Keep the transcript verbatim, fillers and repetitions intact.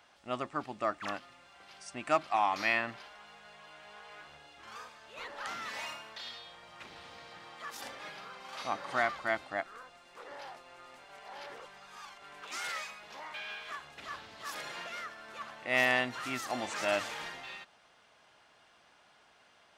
Another purple Dark Nut. Sneak up. Aw, man. Oh, crap, crap, crap. And he's almost dead.